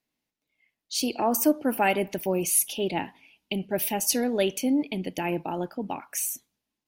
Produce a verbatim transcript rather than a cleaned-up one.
She also provided the voice Kata in Professor Layton in The Diabolical Box.